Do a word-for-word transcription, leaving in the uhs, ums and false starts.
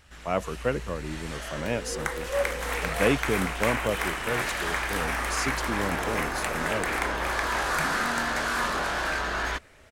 apply for a credit card even or finance something, they can bump up your credit score for sixty-one points on average.